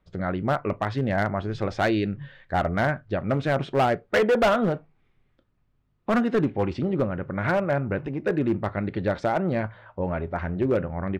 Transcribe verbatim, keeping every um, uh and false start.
setengah lima lepasin ya, maksudnya selesain. Karena jam enam saya harus live. Pede banget. Orang kita di polisinya juga nggak ada penahanan, berarti kita dilimpahkan di kejaksaannya. Oh, nggak ditahan juga dong, orang di